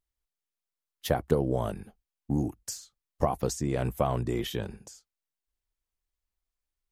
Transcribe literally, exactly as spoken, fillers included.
Chapter one. Roots, Prophecy and Foundations.